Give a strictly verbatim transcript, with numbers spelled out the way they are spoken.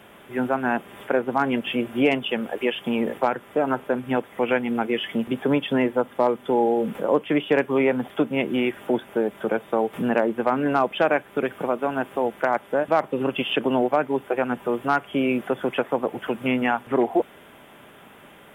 związane z frezowaniem, czyli zdjęciem wierzchni warstwy, a następnie odtworzeniem nawierzchni bitumicznej z asfaltu. Oczywiście regulujemy studnie i wpusty, które są realizowane. Na obszarach, w których prowadzone są prace, warto zwrócić szczególną uwagę, ustawiane są znaki, to są czasowe utrudnienia w ruchu.